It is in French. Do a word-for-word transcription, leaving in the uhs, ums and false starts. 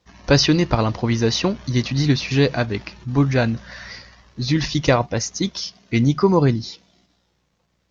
Passionné par l'improvisation, il étudie le sujet avec Bojan Zulfikarbastik et Nico Morelli.